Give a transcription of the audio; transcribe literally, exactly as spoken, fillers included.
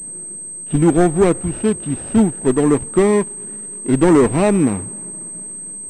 qui nous renvoie à tous ceux qui souffrent dans leur corps et dans leur âme